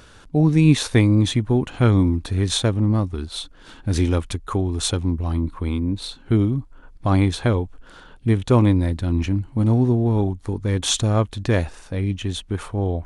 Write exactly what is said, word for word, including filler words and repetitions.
All these things he brought home to his seven mothers, as he loved to call the seven blind queens, who, by his help, lived on in their dungeon when all the world thought they had starved to death ages before.